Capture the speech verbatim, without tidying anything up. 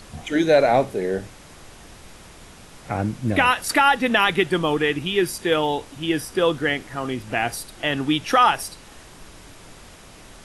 threw that out there. Um, no. Scott Scott did not get demoted. He is still he is still Grant County's best, and we trust